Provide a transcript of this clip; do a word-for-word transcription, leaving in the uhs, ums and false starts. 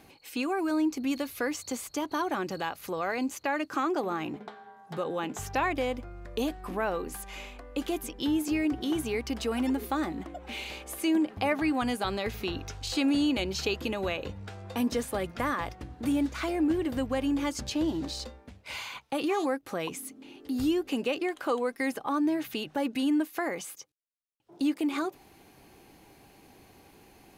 Few are willing to be the first to step out onto that floor and start a conga line. But once started, it grows. It gets easier and easier to join in the fun. Soon, everyone is on their feet, shimmying and shaking away. And just like that, the entire mood of the wedding has changed. At your workplace, you can get your coworkers on their feet by being the first. You can help